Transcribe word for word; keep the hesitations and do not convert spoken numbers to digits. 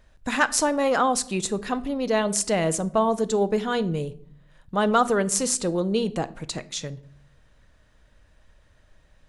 Perhaps I may ask you to accompany me downstairs and bar the door behind me. My mother and sister will need that protection.